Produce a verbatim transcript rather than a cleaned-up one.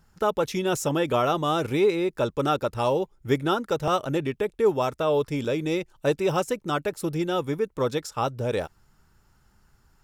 તા પછીના સમયગાળામાં રેએ કલ્પનાકથાઓ, વિજ્ઞાનકથા અને ડિટેક્ટીવ વાર્તાઓથી લઈને ઐતિહાસિક નાટક સુધીના વિવિધ પ્રોજેક્ટ્સ હાથ ધર્યા.